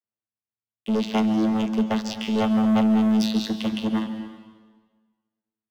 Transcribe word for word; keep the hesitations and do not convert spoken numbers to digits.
Les familles ont été particulièrement malmenées sous ce quinquennat.